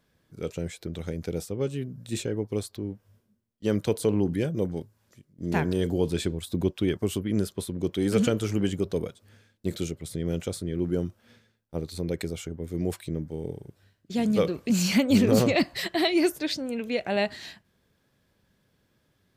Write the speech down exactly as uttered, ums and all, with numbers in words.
Zacząłem się tym trochę interesować i dzisiaj po prostu jem to, co lubię, no bo nie, tak. nie głodzę się, po prostu gotuję, po prostu w inny sposób gotuję i mhm. zacząłem też lubić gotować. Niektórzy po prostu nie mają czasu, nie lubią, ale to są takie zawsze chyba wymówki, no bo... Ja nie, za... ja nie no. lubię, ja strasznie nie lubię, ale